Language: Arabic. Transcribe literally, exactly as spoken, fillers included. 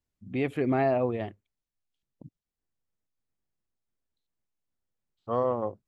بيفرق معايا قوي يعني. اه،